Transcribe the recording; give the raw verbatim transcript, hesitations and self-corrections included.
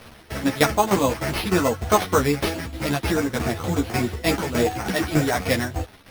Met Japanoloog en sinoloog Caspar Witsch en natuurlijk met mijn goede vriend enkelleger en India-kenner